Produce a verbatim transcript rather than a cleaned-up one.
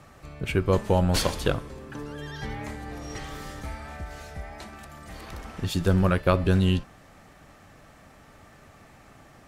Je vais pas pouvoir m'en sortir. Évidemment la carte bien inutile.